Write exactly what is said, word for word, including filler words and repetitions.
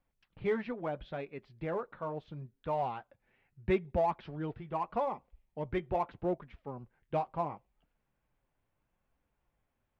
here's your website. It's Derek Carlson dot big box realty dot com or big box brokerage firm dot com.